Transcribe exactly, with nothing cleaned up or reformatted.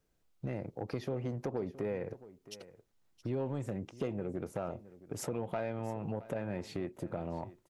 ね、お化粧品とこ行って、美容部員さんに聞きゃいいんだろうけどさ、それも金ももったいないし、っていうかあの、